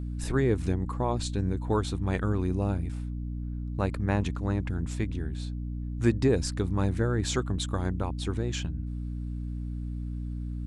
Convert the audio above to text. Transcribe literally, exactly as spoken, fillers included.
Three of them crossed in the course of my early life, like magic lantern figures, the disk of my very circumscribed observation.